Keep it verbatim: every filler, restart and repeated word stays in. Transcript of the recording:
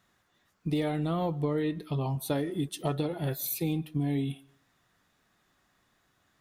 They are now buried alongside each other at Saint Mary.